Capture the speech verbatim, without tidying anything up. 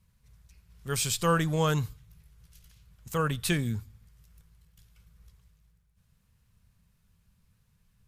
verses thirty-one, thirty-two.